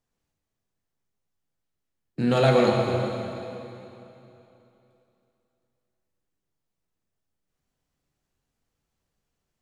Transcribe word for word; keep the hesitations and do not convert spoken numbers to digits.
No la conozco.